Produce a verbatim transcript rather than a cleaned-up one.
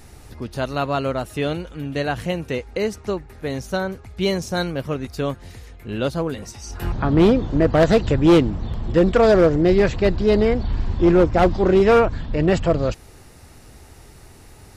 Escuchar la valoración de la gente. Esto pensan, piensan, mejor dicho, los abulenses. A mí me parece que bien, dentro de los medios que tienen y lo que ha ocurrido en estos dos.